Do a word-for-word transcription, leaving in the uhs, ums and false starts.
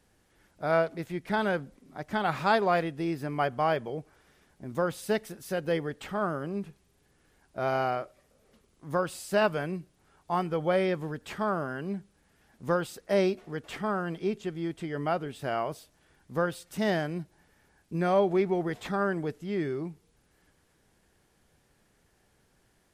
Uh, if you kind of, I kind of highlighted these in my Bible. In verse six, it said they returned. Uh, verse seven, on the way of return. Verse eight, return each of you to your mother's house. Verse ten, no, we will return with you.